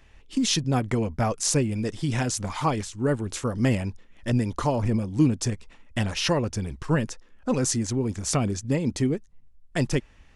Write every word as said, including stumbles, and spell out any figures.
He should not go about saying that he has the highest reverence for a man and then call him a lunatic and a charlatan in print, unless he is willing to sign his name to it and take